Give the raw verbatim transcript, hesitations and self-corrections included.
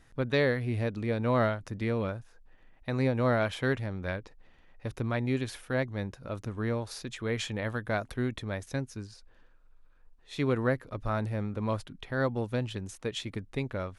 But there he had Leonora to deal with, and Leonora assured him that, if the minutest fragment of the real situation ever got through to my senses, she would wreak upon him the most terrible vengeance that she could think of.